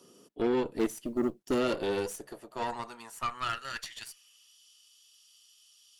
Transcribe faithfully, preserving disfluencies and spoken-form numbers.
O eski grupta e, sıkı fıkı olmadığım insanlar da açıkçası